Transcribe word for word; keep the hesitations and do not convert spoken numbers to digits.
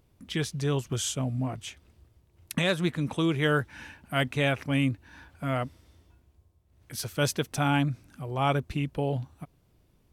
just deals with so much. As we conclude here, uh, Kathleen, uh, it's a festive time. A lot of people